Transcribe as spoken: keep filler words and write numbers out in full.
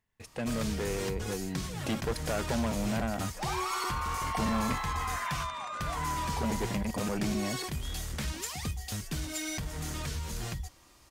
Está en donde el tipo está como en una... como, como que tiene como líneas